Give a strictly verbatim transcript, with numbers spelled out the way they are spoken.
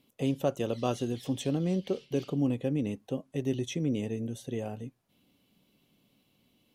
È infatti alla base del funzionamento del comune caminetto e delle ciminiere industriali.